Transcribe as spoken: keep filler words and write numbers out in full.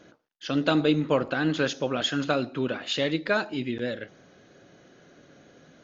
Són també importants les poblacions d'altura, xèrica i viver.